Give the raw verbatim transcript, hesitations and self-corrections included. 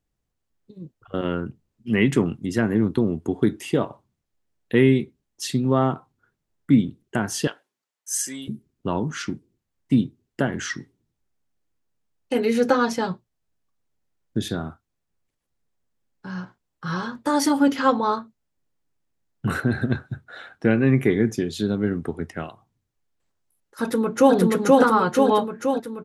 嗯，呃，哪种以下哪种动物不会跳？A. 青蛙，B. 大象，C. 老鼠，D. 袋鼠。肯定是大象就是啊，啊啊！大象会跳吗？对啊，那你给个解释，它为什么不会跳？它这么重，这么大，这么重，这么